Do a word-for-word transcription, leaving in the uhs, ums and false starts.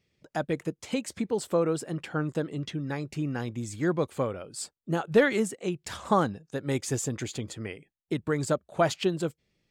epic that takes people's photos and turns them into nineteen nineties yearbook photos. Now, there is a ton that makes this interesting to me. It brings up questions of